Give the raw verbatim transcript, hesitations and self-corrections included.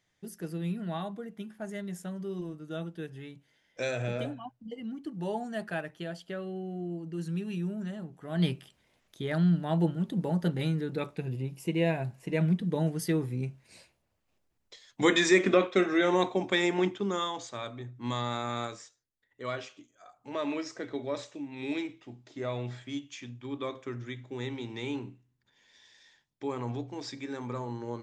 músicas, ou em um álbum ele tem que fazer a missão do, do doutor Dre. E tem um Aham. álbum dele muito bom, né, cara? Que eu acho que é o dois mil e um, né? O Chronic. Que é um álbum muito bom também do doutor Dre, que seria, seria muito bom você ouvir. Vou dizer que doutor Dre eu não acompanhei muito não, sabe? Mas eu acho que uma música que eu gosto muito, que é um feat do doutor Dre com Eminem, pô, eu não vou conseguir lembrar o nome